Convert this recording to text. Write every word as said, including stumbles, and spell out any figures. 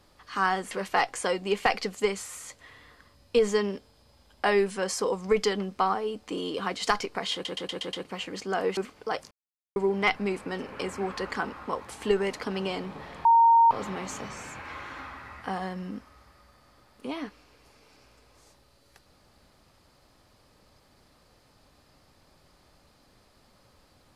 has their effect. So the effect of this isn't over sort of ridden by the hydrostatic pressure. Pressure is low. Like overall net movement is water come well fluid coming in. Osmosis. Um, yeah.